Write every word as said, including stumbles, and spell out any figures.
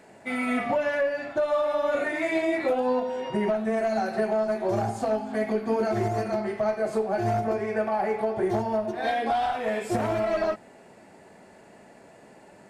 Y Puerto Rico, mi bandera la llevo de corazón, mi cultura, mi tierra, mi patria, su jardín florido mágico, primor.